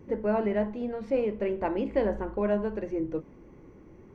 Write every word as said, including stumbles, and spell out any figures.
te puede valer a ti, no sé, treinta mil, te la están cobrando a trescientos.